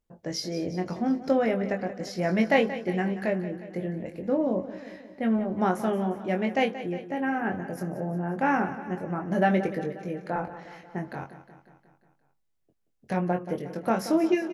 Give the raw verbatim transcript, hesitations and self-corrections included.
ったし、なんか本当は辞めたかったし、辞めたいって何回も言ってるんだけど、でも、まあ、その辞めたいって言ったら、なんかそのオーナーが、なんかまあ、なだめてくるっていうか、なんか頑張ってるとか、そういう